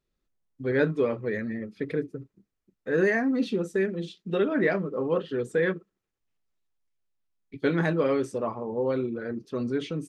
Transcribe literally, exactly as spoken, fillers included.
بجد يعني فكرة. يعني ماشي، بس هي مش الدرجة دي يا عم، ما تقورش، بس هي الفيلم حلو قوي الصراحة، وهو الترانزيشنز